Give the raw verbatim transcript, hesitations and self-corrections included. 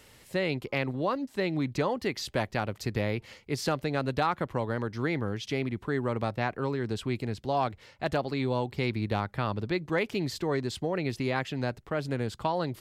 think. And one thing we don't expect out of today is something on the DACA program, or Dreamers. Jamie Dupree wrote about that earlier this week in his blog at W O K V dot com. But the big breaking story this morning is the action that the president is calling